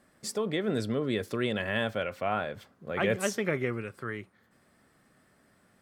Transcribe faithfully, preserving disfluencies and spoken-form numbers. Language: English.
Still giving this movie a three and a half out of five. Like I, I think I gave it a three.